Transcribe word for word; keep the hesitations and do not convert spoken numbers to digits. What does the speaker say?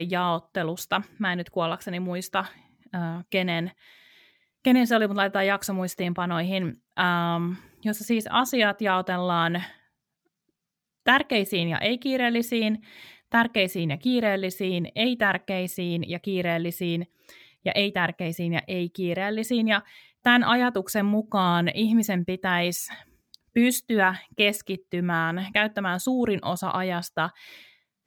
jaottelusta. Mä en nyt kuollakseni muista, äh, kenen, kenen se oli, mutta laitetaan jaksomuistiinpanoihin, ähm, jossa siis asiat jaotellaan tärkeisiin ja ei-kiireellisiin, tärkeisiin ja kiireellisiin, ei-tärkeisiin ja kiireellisiin, ja ei-tärkeisiin ja ei-kiireellisiin. Ja tämän ajatuksen mukaan ihmisen pitäisi pystyä keskittymään, käyttämään suurin osa ajasta